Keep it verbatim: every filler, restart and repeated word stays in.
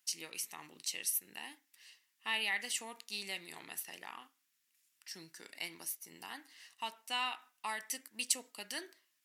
üretiliyor İstanbul içerisinde. Her yerde şort giyilemiyor mesela. Çünkü en basitinden. Hatta artık birçok kadın